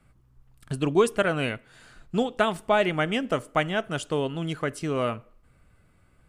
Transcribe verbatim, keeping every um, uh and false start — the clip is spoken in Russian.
С другой стороны, ну, там в паре моментов понятно, что, ну, не хватило